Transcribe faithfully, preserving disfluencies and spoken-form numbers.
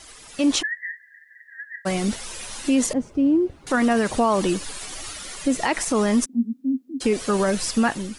In China, he is esteemed for another quality, his excellence in the substitute for roast mutton.